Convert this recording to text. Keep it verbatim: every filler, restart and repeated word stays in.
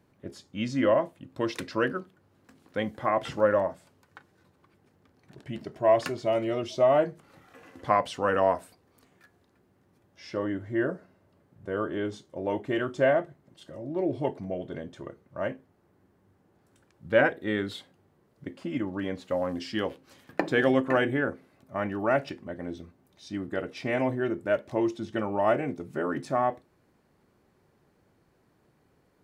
It's easy off. You push the trigger, thing pops right off. Repeat the process on the other side, pops right off. Show you here, there is a locator tab. It's got a little hook molded into it, right? That is the key to reinstalling the shield. Take a look right here on your ratchet mechanism. See, we've got a channel here that that post is going to ride in at the very top.